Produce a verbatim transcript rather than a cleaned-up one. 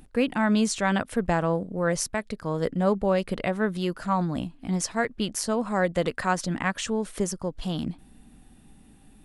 Great armies drawn up for battle were a spectacle that no boy could ever view calmly, and his heart beat so hard that it caused him actual physical pain.